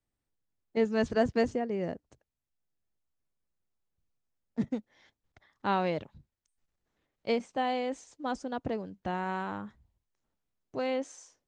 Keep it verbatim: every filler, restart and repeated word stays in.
Es nuestra especialidad. A ver, esta es más una pregunta, pues.